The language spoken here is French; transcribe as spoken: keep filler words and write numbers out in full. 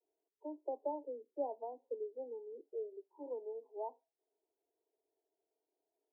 Constantin réussit à vaincre les ennemis et il est couronné roi